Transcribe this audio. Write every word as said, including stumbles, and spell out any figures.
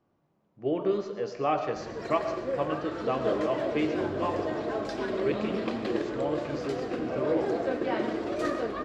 Boulders as large as trucks plummeted down the rock face of mountains, breaking into smaller pieces beneath the road.